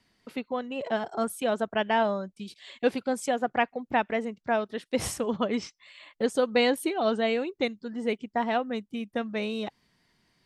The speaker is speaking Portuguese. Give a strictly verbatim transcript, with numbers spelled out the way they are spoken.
Eu fico ani- a- ansiosa para dar antes. Eu fico ansiosa para comprar presente para outras pessoas. Eu sou bem ansiosa. Aí eu entendo tu dizer que tá realmente também